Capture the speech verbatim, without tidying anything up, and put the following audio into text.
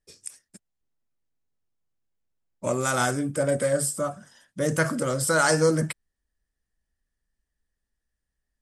والله العظيم ثلاثة يا اسطى. بقيت اخد العصاية، عايز اقول لك